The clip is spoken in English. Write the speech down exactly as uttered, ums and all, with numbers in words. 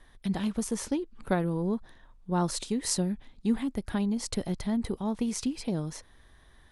"And I was asleep," cried Raoul, "whilst you, sir, you had the kindness to attend to all these details."